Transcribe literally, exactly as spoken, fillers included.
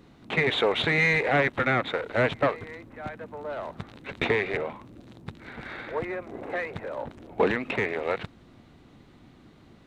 Cahill, C A, how you pronounce it? How you spell it? C H I L L. Cahill. William Cahill. William Cahill, that's